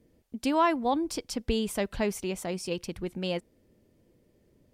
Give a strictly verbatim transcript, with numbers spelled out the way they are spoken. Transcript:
do I want it to be so closely associated with me?